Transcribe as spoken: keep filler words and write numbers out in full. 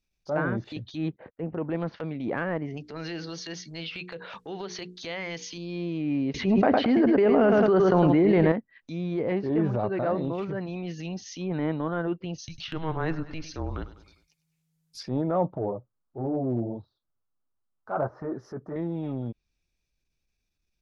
sabe? Exatamente. Que tem problemas familiares, então às vezes você se identifica ou você quer se simpatiza pela situação dele, né? E é isso que é muito legal nos animes em si, né? No Naruto em si que chama mais atenção, né? Sim, não, pô. O... Cara, você tem.